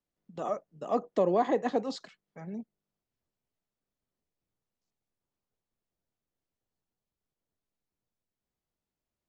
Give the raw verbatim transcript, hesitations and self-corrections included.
ده ده اكتر واحد اخد اوسكار، فاهمني؟